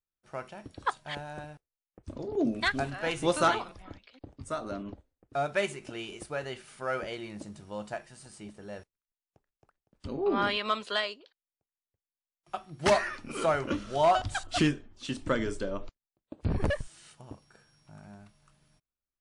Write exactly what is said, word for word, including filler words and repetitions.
project. Uh, Ooh. And basically, what's that? What's that then? Uh, basically, it's where they throw aliens into vortexes to see if they live. Ooh. Oh, your mum's late. Uh, what? So what? She's she's Preggersdale. Fuck. Uh,